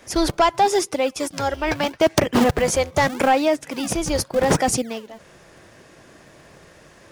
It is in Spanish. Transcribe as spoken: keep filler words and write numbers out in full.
Sus patas estrechas normalmente representan rayas grises y oscuras casi negras.